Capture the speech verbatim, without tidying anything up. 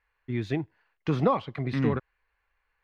using does not. It can be stored. Mm.